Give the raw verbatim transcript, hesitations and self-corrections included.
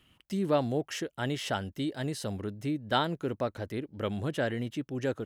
मुक्ती वा मोक्ष आनी शांती आनी समृध्दी दान करपाखातीर ब्रह्मचारिणीची पुजा करतात.